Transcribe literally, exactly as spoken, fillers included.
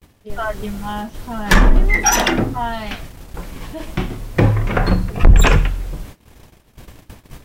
あります。はい。はい。